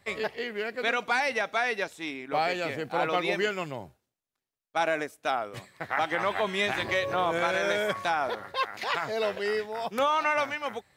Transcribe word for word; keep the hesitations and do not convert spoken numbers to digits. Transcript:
Y, y pero para ella, para ella sí. Para ella sí, pero para el gobierno no. Para el Estado. Para que no comience que... No, para el Estado. Es lo mismo. No, no es lo mismo.